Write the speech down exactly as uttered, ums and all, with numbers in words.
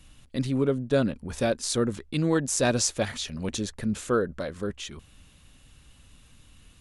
and he would have done it with that sort of inward satisfaction which is conferred by virtue.